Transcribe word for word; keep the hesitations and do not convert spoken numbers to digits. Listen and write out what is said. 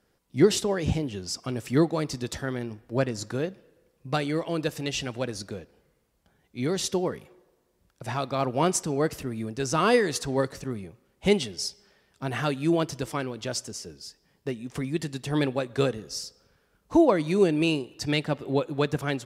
Your story hinges on if you're going to determine what is good by your own definition of what is good. Your story of how God wants to work through you and desires to work through you hinges on how you want to define what justice is, that you, for you to determine what good is. Who are you and me to make up what, what defines